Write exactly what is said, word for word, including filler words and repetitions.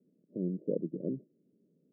Cain said again.